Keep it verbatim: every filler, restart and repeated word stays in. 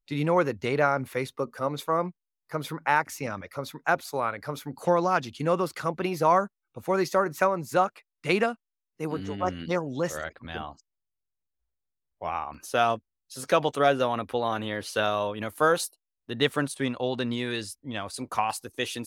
Did you know where the data on Facebook comes from? It comes from Axiom. It comes from Epsilon. It comes from CoreLogic. You know those companies are? Before they started selling Zuck data, they were direct mm, mail listed. Direct mail. Wow. So just a couple threads I want to pull on here. So, you know, first, the difference between old and new is, you know, some cost efficiency